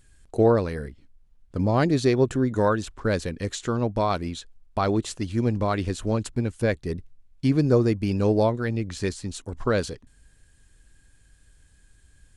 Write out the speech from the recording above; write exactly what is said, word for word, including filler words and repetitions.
Corollary. The mind is able to regard as present external bodies by which the human body has once been affected, even though they be no longer in existence or present.